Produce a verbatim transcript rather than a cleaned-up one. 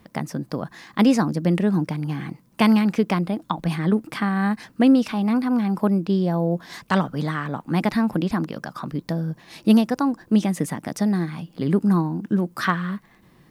การส่วนตัวอันที่สองจะเป็นเรื่องของการงานการงานคือการได้ออกไปหาลูกค้าไม่มีใครนั่งทำงานคนเดียวตลอดเวลาหรอกแม้กระทั่งคนที่ทำเกี่ยวกับคอมพิวเตอร์ยังไงก็ต้องมีการสื่อสารกับเจ้านายหรือลูกน้องลูกค้า